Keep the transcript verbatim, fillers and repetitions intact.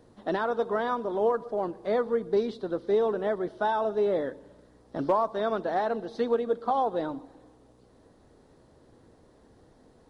And out of the ground the Lord formed every beast of the field and every fowl of the air, and brought them unto Adam to see what he would call them.